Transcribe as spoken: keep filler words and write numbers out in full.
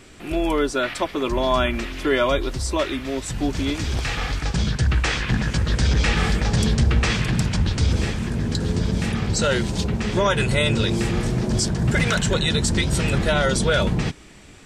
More as a top of the line three oh eight with a slightly more sporty engine. So, ride and handling, it's pretty much what you'd expect from the car as well.